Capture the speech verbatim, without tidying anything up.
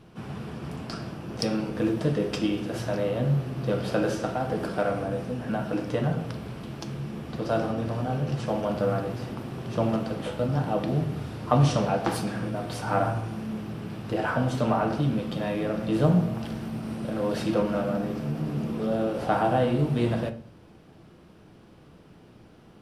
يوم كلتا دكي تسانيان يوم ثلاث ساعات كخرم مالتي إحنا خلتنا توصل عندنا هنا شو من تمالتي شو من تكسرنا أبو هم شو معد تسمح من أبو سهرة دير حمش تمالتي ممكن أغير نظام وسيدنا مالتي سهرة يو بين